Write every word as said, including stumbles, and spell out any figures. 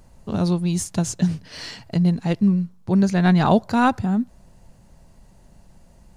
also wie es das in, in den alten Bundesländern ja auch gab, ja.